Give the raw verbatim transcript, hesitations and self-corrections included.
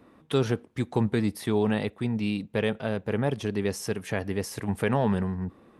C'è più competizione e quindi per, e- eh, per emergere devi essere, cioè, devi essere un fenomeno, un-